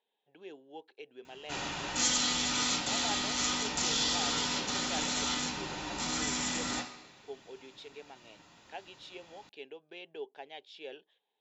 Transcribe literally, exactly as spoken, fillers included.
Dwe wuok e dwe maler. Kuom odiochienge mang'eny ka gichiemo kendo bedo kanyachiel